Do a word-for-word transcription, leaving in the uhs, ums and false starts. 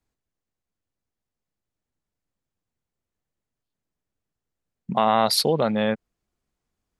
まあ、そうだね。